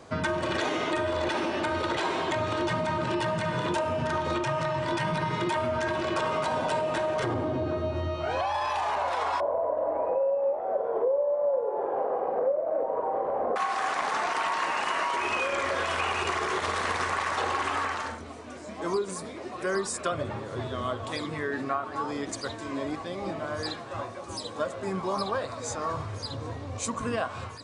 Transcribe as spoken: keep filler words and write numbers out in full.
It was very stunning. You know, I came here not really expecting anything, and I left being blown away. So, shukriya.